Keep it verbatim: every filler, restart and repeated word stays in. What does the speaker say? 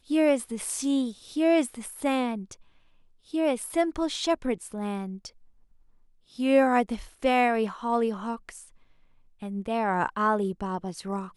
Here is the sea, here is the sand, here is simple shepherd's land. Here are the fairy hollyhocks, and there are Ali Baba's rocks.